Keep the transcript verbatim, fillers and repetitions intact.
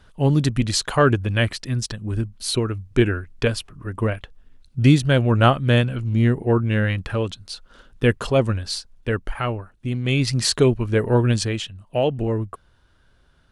only to be discarded the next instant with a sort of bitter, desperate regret. These men were not men of mere ordinary intelligence. Their cleverness, their power, the amazing scope of their organization, all bore